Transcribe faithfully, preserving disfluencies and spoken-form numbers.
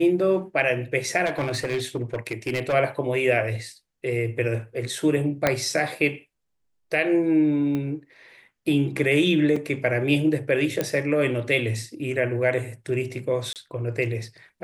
lindo para empezar a conocer el sur porque tiene todas las comodidades, eh, pero el sur es un paisaje tan increíble que para mí es un desperdicio hacerlo en hoteles, ir a lugares turísticos con hoteles.